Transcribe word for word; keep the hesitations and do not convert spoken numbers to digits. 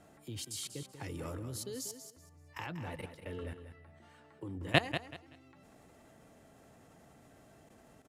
Eshitishga tayyormisiz? Ha, barakalla. Unda